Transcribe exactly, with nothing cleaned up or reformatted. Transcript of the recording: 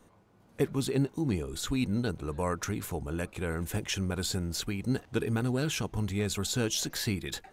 It was in Umeå, Sweden, and the Laboratory for Molecular Infection Medicine, Sweden, that Emmanuelle Charpentier's research succeeded.